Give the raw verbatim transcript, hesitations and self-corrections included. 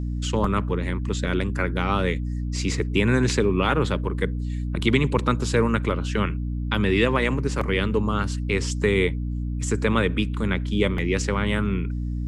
persona, por ejemplo, sea la encargada de si se tiene en el celular, o sea, porque aquí es bien importante hacer una aclaración. A medida vayamos desarrollando más este, este tema de Bitcoin aquí, a medida se vayan